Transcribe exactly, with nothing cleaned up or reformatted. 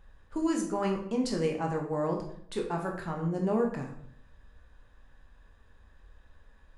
Who is going into the other world to overcome the Norka?